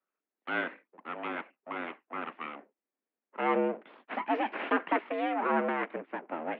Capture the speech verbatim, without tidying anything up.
Uh, I'm uh, where, where from? Um, is it soccer for you or American football? Which